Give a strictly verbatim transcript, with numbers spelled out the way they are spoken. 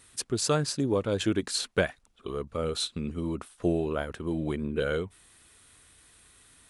It's precisely what I should expect of a person who would fall out of a window.